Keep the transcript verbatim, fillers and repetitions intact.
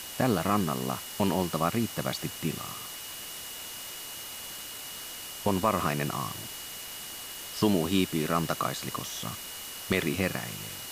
Tällä rannalla on oltava riittävästi tilaa. On varhainen aamu. Sumu hiipii rantakaislikossa. Meri heräilee.